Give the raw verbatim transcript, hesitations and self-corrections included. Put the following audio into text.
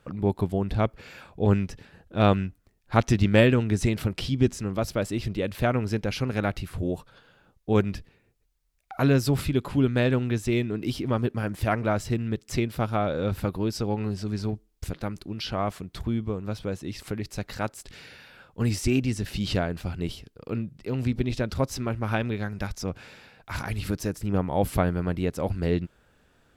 Brandenburg gewohnt habe und ähm, hatte die Meldungen gesehen von Kiebitzen und was weiß ich und die Entfernungen sind da schon relativ hoch und alle so viele coole Meldungen gesehen und ich immer mit meinem Fernglas hin mit zehnfacher äh, Vergrößerung, sowieso verdammt unscharf und trübe und was weiß ich, völlig zerkratzt und ich sehe diese Viecher einfach nicht und irgendwie bin ich dann trotzdem manchmal heimgegangen und dachte so, ach eigentlich würde es jetzt niemandem auffallen, wenn man die jetzt auch melden.